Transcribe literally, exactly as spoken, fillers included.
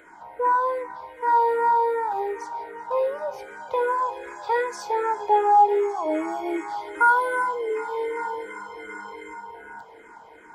Somebody waiting on you.